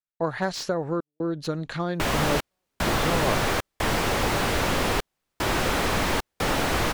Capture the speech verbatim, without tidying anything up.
Or hast thou heard words unkind from thy